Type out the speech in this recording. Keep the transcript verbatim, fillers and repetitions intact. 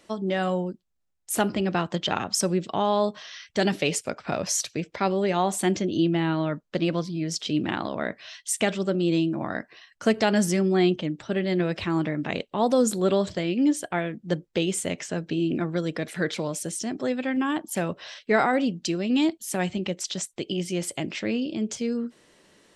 know something about the job. So we've all done a Facebook post. We've probably all sent an email or been able to use Gmail or scheduled a meeting or clicked on a Zoom link and put it into a calendar invite. All those little things are the basics of being a really good virtual assistant, believe it or not. So you're already doing it. So I think it's just the easiest entry into